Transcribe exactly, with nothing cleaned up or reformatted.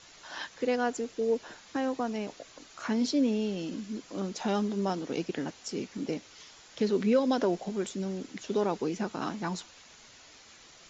그래 가지고 하여간에 간신히 어, 자연분만으로 아기를 낳지. 근데 계속 위험하다고 겁을 주는 주더라고 의사가 양수